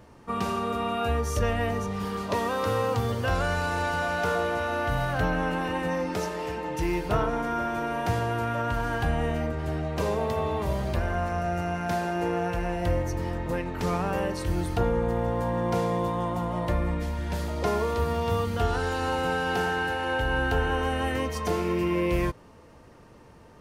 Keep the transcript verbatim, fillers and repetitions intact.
Voices all night, divine all night, when Christ was born. All night, divine.